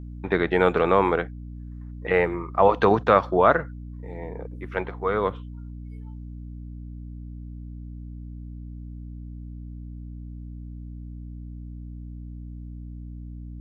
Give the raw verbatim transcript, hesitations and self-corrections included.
que tiene otro nombre. Eh, ¿a vos te gusta jugar eh, diferentes juegos?